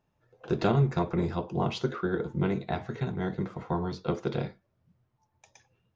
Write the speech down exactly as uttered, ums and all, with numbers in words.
The Dunham Company helped launch the career of many African American performers of the day.